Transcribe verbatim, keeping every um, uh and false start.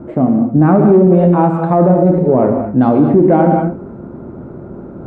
Now you may ask, how does it work? Now if you turn